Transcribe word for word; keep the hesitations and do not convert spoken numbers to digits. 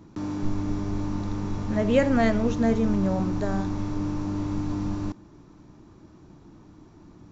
наверное нужно ремнем да